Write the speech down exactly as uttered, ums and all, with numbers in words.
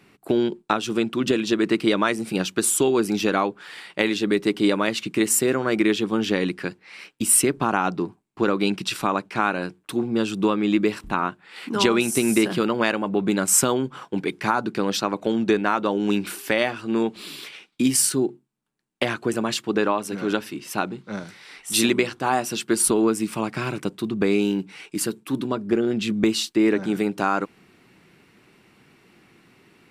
com a juventude L G B T Q I A mais, enfim, as pessoas em geral L G B T Q I A mais, que cresceram na igreja evangélica e separado por alguém que te fala, cara, tu me ajudou a me libertar. Nossa. De eu entender que eu não era uma abominação, um pecado, que eu não estava condenado a um inferno. Isso é a coisa mais poderosa é. que eu já fiz, sabe? É. De Sim. libertar essas pessoas e falar, cara, tá tudo bem. Isso é tudo uma grande besteira é. que inventaram.